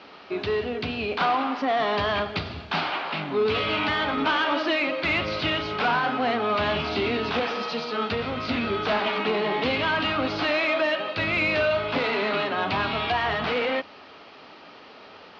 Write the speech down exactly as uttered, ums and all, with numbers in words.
Little D on time. We're looking at a model, say it fits just right. When last year's dress is just a little too tight. Anything I do is say better be okay when I have a bad day.